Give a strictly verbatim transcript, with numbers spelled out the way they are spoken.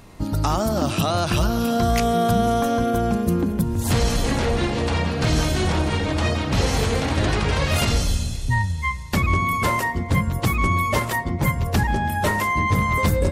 ఆహాహా